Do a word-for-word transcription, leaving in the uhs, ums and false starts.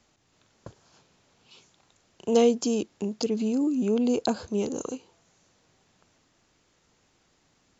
найди интервью юлии ахмедовой